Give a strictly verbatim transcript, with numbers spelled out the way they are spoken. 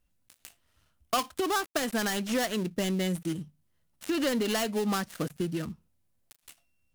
October first na Nigeria Independence Day. Children dey like go march for stadium.